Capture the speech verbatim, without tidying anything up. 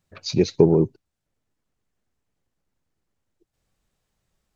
जिसको बोलते